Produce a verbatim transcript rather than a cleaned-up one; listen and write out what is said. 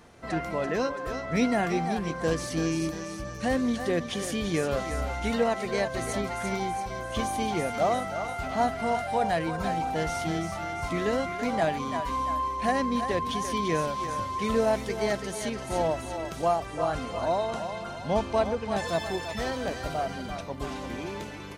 တူပေါ်လဝိနာရီမီနီတစီဖမ်မီတာခီစီယကီလိုတကတစီခီခီစီယတော့ဟာခေါ်ခေါ်နာရီမီနီတစီဒီလဝိနာရီဖမ်မီတာခီစီယကီလိုတကတစီခေါ်ဝါဝါနော်မောပဒုကနာကဖုခဲလက်တဘာမီခဘု